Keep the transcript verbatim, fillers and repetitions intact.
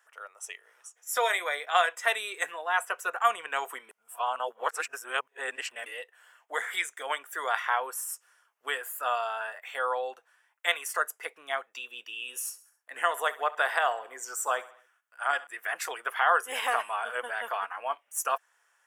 in the series. So anyway, uh, Teddy, in the last episode, I don't even know if we found out what's this bit, where he's going through a house with, uh, Harold, and he starts picking out D V Ds, and Harold's like, what the hell? And he's just like, uh, eventually the power's gonna yeah. come on, back on. I want stuff.